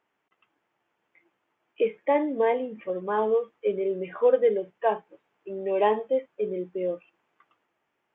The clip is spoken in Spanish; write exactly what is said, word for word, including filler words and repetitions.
Están mal informados en el mejor de los casos, ignorantes en el peor.